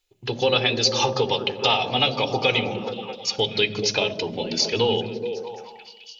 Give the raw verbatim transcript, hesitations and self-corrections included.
どこら辺ですか？白馬とか、まあなんか他にもスポットいくつかあると思うんですけど、